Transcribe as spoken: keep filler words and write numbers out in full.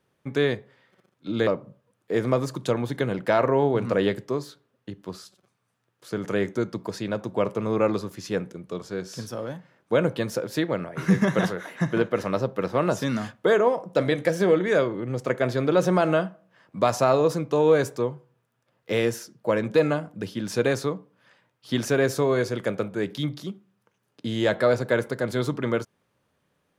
Le, es más de escuchar música en el carro o en uh-huh. trayectos y pues, pues el trayecto de tu cocina a tu cuarto no dura lo suficiente, entonces... ¿Quién sabe? Bueno, quién sabe. Sí, bueno, hay de, perso- de personas a personas. Sí, no. Pero también casi se me olvida, nuestra canción de la semana, basados en todo esto, es Cuarentena de Gil Cerezo. Gil Cerezo es el cantante de Kinky y acaba de sacar esta canción, su primer